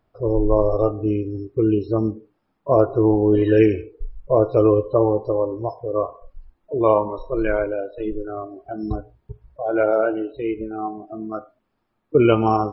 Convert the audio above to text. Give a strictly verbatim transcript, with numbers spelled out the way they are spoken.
توب الله ربي من كل ذنب وأتوب إليه وأسأله التوبة والمغفرة. اللهم صل على سيدنا محمد وعلى آل سيدنا محمد كلما